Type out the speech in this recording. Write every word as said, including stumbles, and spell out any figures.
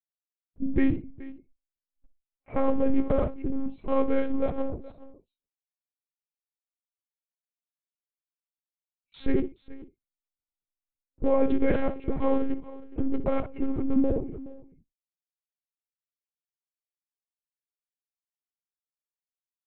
B. How many bathrooms are there in the house? C. Why do they have to hide in the bathroom in the morning?